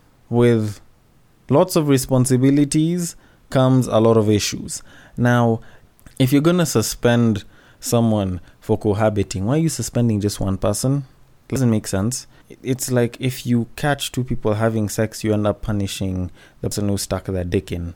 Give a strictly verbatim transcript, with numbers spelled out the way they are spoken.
with lots of responsibilities comes a lot of issues. Now, if you're going to suspend someone for cohabiting, why are you suspending just one person? It doesn't make sense. It's like if you catch two people having sex, you end up punishing the person who stuck their dick in.